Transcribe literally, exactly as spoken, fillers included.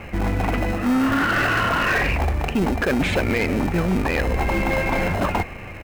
Quin cansament, Déu meu.